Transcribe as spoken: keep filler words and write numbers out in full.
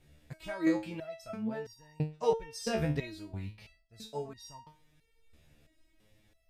Karaoke nights on Wednesday, open seven days a week. There's always something.